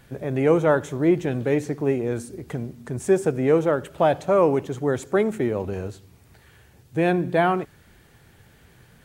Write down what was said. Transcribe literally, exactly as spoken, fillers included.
And the Ozarks region basically is, it con consists of the Ozarks Plateau, which is where Springfield is. Then down